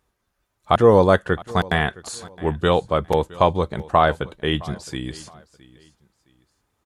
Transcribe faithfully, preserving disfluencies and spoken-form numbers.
Hydroelectric plants were built by both public and private agencies.